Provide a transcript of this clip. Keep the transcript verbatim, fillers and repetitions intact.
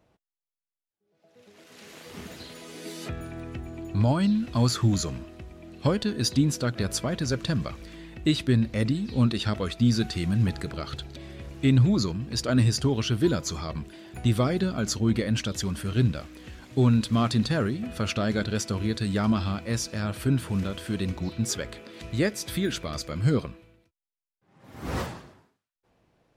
Moin aus Husum. Heute ist Dienstag, der zweite September. Ich bin Eddie und ich habe euch diese Themen mitgebracht. In Husum ist eine historische Villa zu haben, die Weide als ruhige Endstation für Rinder. Und Martin Terry versteigert restaurierte Yamaha S R fünfhundert für den guten Zweck. Jetzt viel Spaß beim Hören.